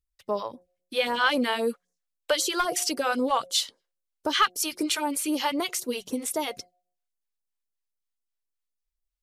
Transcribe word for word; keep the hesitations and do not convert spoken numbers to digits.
Sport. Yeah, I know. But she likes to go and watch. Perhaps you can try and see her next week instead.